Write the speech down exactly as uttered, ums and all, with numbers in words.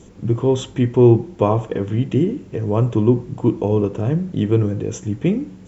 because people bath every day and want to look good all the time even when they're sleeping